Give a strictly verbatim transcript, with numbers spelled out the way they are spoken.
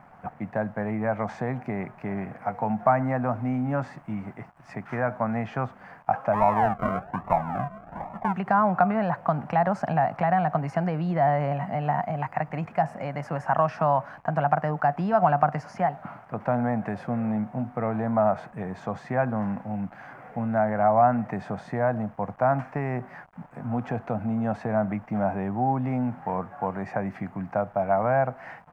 el Hospital Pereira Rosell, que, que acompaña a los niños y se queda con ellos hasta la vuelta al hospital, ¿no? Implicaba un cambio en las, claros, en la, clara en la condición de vida, de la, en, la, en las características eh, de su desarrollo, tanto en la parte educativa como en la parte social. Totalmente, es un, un problema eh, social, un, un, un agravante social importante. Muchos de estos niños eran víctimas de bullying por, por esa dificultad para ver.